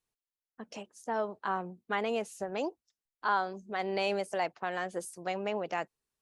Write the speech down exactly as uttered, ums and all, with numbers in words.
Okay, so um, my name is Swimming. Um, my name is like pronounced swimming without